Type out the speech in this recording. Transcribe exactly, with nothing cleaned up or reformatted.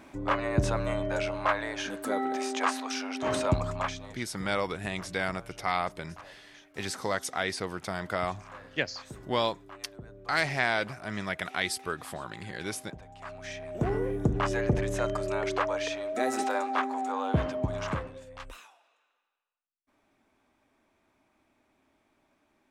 Во мне нет сомнений, даже малейших. Ты сейчас слушаешь двух самых мощнейших. Piece of metal that hangs down at the top and it just collects ice over time, Kyle. Yes. Well, I had, I mean, like an iceberg forming here. This thing. Взяли тридцатку, знаю, что борщи. Ставим дырку в голове, ты будешь как